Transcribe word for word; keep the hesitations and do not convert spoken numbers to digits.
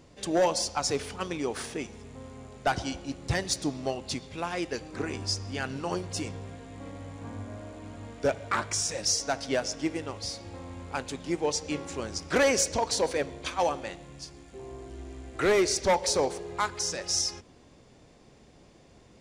to us as a family of faith that he, he tends to multiply the grace, the anointing, the access that he has given us, and to give us influence. Grace talks of empowerment. Grace talks of access.